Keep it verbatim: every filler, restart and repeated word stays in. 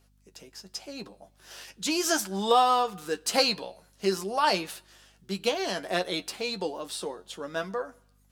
It takes a table. Jesus loved the table. His life began at a table of sorts, remember?